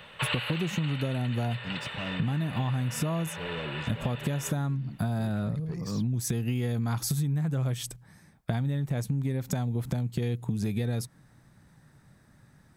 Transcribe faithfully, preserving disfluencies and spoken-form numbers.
به خودشون رو دارن و من آهنگساز پادکستم موسیقی مخصوصی نداشت و همین دلیل تصمیم گرفتم گفتم که کوزه‌گر از